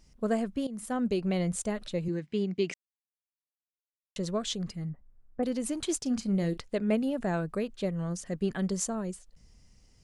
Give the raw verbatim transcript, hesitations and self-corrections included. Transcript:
Well, there have been some big men in stature who have been big as Washington, but it is interesting to note that many of our great generals have been undersized.